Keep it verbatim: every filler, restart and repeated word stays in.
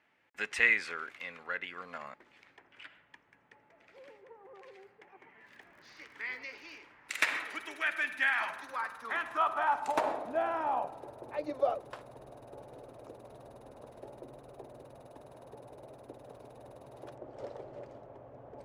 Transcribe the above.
The taser in Ready or Not. Shit, man, they're here. Put the weapon down! What do I do? Hands up, asshole! Now! I give up.